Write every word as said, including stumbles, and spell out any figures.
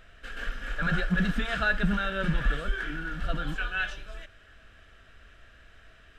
En met die, met die vinger ga ik even naar de dokter hoor. Het gaat er...